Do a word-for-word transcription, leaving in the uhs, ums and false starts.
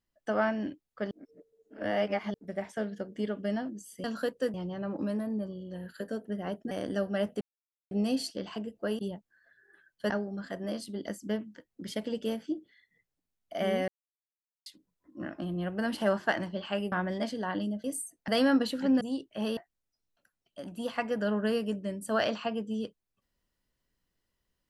طبعا كل حاجة بتحصل بتقدير ربنا، بس الخطة دي يعني أنا مؤمنة إن الخطط بتاعتنا لو مرتبناش للحاجة كويسة أو ما خدناش بالأسباب بشكل كافي، آه يعني ربنا مش هيوفقنا في الحاجة دي، ما عملناش اللي علينا فيس. دايما بشوف إن دي هي دي حاجة ضرورية جدا، سواء الحاجة دي